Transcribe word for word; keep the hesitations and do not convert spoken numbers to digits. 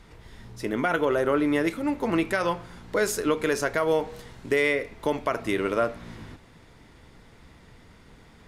Sin embargo, la aerolínea dijo en un comunicado, pues lo que les acabo de compartir, ¿verdad?